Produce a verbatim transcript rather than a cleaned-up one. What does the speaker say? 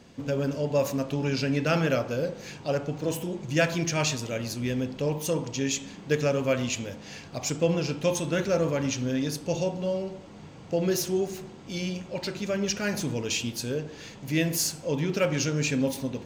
pełen obaw natury, że nie damy rady, ale po prostu w jakim czasie zrealizujemy to, co gdzieś deklarowaliśmy. A przypomnę, że to, co deklarowaliśmy, jest pochodną pomysłów i oczekiwań mieszkańców Oleśnicy, więc od jutra bierzemy się mocno do